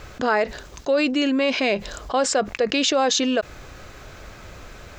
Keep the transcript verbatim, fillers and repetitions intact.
भायर कोई दिल में है हो सप्तकी शो आशिल्लो.